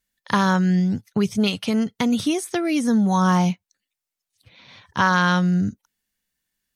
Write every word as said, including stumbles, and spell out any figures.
um, with Nick. And, and here's the reason why um,